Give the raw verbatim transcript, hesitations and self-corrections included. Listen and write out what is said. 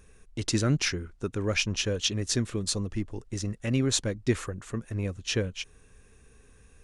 It is untrue that the Russian church in its influence on the people is in any respect different from any other church.